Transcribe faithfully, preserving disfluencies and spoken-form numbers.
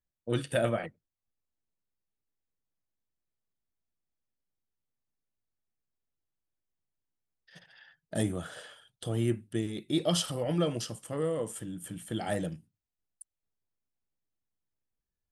قلت ابعد. ايوه. طيب ايه اشهر عملة مشفرة في ال- في ال- في العالم؟